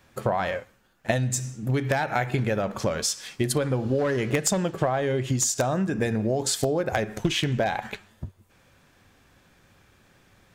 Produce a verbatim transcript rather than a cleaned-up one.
cryo. And with that, I can get up close. It's when the warrior gets on the cryo, he's stunned, then walks forward, I push him back.